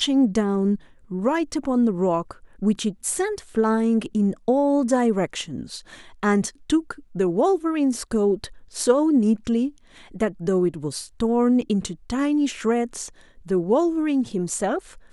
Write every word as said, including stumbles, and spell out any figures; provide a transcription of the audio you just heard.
crashing down right upon the rock, which it sent flying in all directions, and took the Wolverine's coat so neatly that though it was torn into tiny shreds, the Wolverine himself